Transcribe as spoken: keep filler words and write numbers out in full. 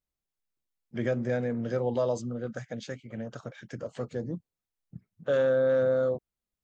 بجد يعني من غير والله العظيم، من غير ضحك، انا شاكك ان هي تاخد حته افريقيا دي. آه